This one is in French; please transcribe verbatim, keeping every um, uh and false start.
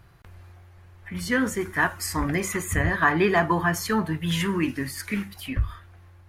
Plusieurs étapes sont nécessaires à l'élaboration de bijoux et de sculptures.